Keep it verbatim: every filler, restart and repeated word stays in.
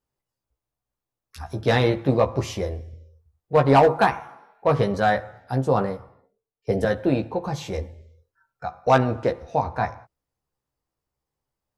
啊，伊今日对我不善，我了解，我现在安怎呢？现在对伊搁较善，甲冤结化解。